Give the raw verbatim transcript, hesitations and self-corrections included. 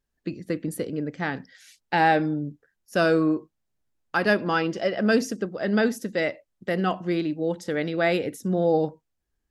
because they've been sitting in the can. Um, so I don't mind. And most of the and most of it, they're not really water anyway. It's more